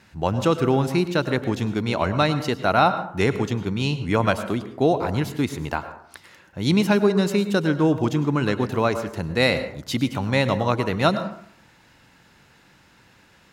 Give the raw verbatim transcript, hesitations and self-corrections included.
먼저 들어온 세입자들의 보증금이 얼마인지에 따라 내 보증금이 위험할 수도 있고 아닐 수도 있습니다. 이미 살고 있는 세입자들도 보증금을 내고 들어와 있을 텐데 이 집이 경매에 넘어가게 되면